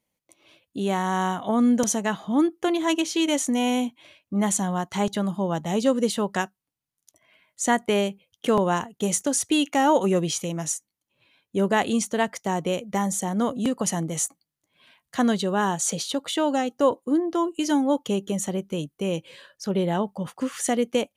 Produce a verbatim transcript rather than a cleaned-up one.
いやー、温度差が本当に激しいですね。皆さんは体調の方は大丈夫でしょうか？さて、今日はゲストスピーカーをお呼びしています。ヨガインストラクターでダンサーのゆうこさんです。彼女は摂食障害と運動依存を経験されていて、それらを克服されて